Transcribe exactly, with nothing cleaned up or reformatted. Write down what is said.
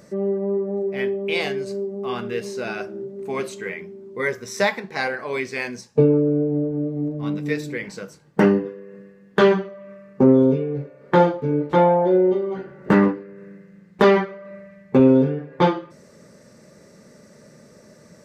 and ends on this uh, fourth string, whereas the second pattern always ends on the fifth string, so it's